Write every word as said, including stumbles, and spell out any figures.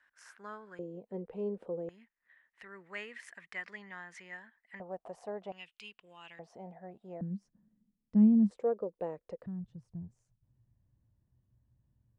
slowly and painfully, through waves of deadly nausea and with the surging of deep waters in her ears, Diana struggled back to consciousness.